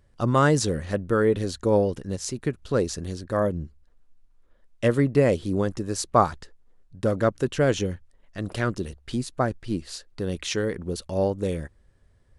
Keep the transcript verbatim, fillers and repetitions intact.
A miser had buried his gold in a secret place in his garden. Every day he went to this spot, dug up the treasure, and counted it piece by piece to make sure it was all there.